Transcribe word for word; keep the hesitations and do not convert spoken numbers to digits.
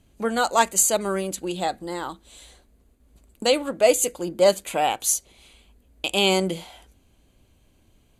were not like the submarines we have now. They were basically death traps. And